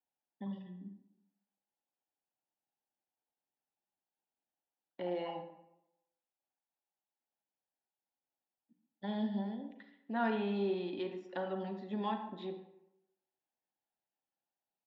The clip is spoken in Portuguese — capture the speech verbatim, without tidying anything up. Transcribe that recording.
Uhum. É. Uhum. Não, e eles andam muito de mo de